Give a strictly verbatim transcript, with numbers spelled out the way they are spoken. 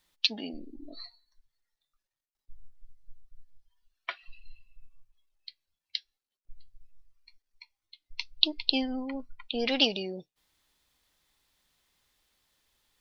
Do do do do do do.